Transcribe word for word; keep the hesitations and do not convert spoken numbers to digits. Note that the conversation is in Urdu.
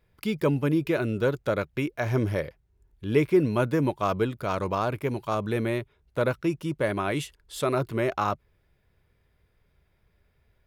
کی کمپنی کے اندر ترقی اہم ہے، لیکن مدِ مقابل کاروبار کے مقابلے میں ترقی کی پیمائش صنعت میں آپ